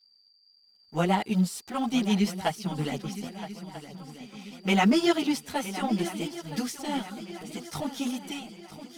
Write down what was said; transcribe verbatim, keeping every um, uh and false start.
Voilà une splendide illustration de la douceur. Mais la meilleure illustration de cette douceur, de cette tranquillité,